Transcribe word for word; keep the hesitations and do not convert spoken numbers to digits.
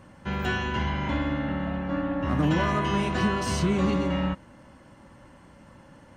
I don't wanna make you see